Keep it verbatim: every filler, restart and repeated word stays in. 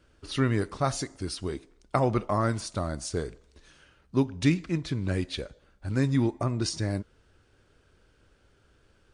threw me a classic this week. Albert Einstein said, "Look deep into nature, and then you will understand